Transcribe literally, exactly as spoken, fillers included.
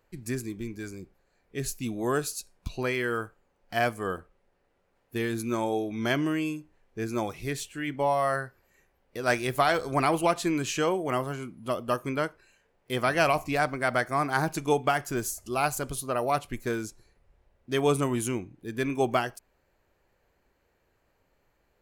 Disney being Disney. It's the worst player ever. There's no memory. There's no history bar. It, like if I when I was watching the show, when I was watching Darkwing Duck, if I got off the app and got back on, I had to go back to this last episode that I watched because there was no resume. It didn't go back. To